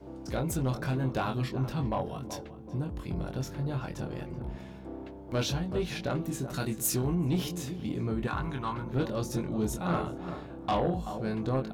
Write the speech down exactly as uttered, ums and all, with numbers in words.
Das Ganze noch kalendarisch untermauert. Na prima, das kann ja heiter werden. Wahrscheinlich stammt diese Tradition nicht, wie immer wieder angenommen wird, aus den U S A, auch wenn dort